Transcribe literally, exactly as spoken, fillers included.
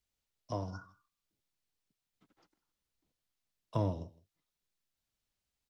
어, 어,